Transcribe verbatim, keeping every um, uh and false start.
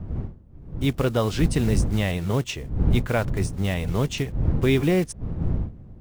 И продолжительность дня и ночи, и краткость дня и ночи появляется